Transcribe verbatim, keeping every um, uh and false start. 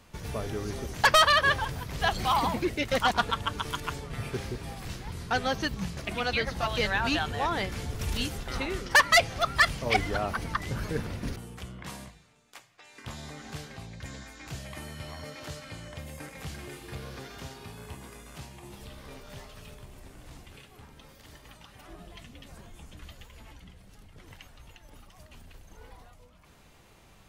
Five your research. That ball! Unless it's I one of those fucking week one, week two. Oh yeah.